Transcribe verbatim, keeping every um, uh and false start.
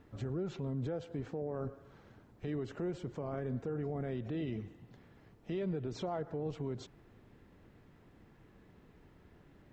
Jerusalem just before he was crucified in thirty-one A D. He and the disciples would